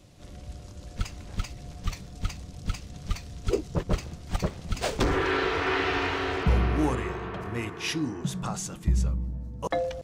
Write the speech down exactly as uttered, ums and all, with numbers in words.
A warrior may choose pacifism.